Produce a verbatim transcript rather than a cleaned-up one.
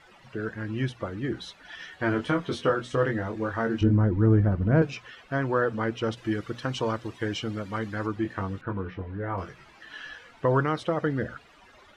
and use by use, and attempt to start sorting out where hydrogen might really have an edge and where it might just be a potential application that might never become a commercial reality. But we're not stopping there.